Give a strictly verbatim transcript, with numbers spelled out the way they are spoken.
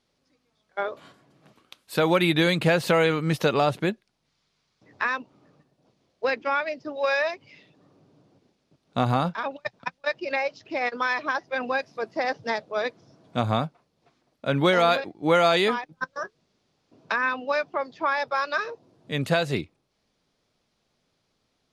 Oh. So what are you doing, Kaz? Sorry, I missed that last bit. Um, we're driving to work. Uh-huh. I work, I work in H C A N. My husband works for Test Networks. Uh-huh. And where and are where are you? Triabana. Um, we're from Triabana. In Tassie?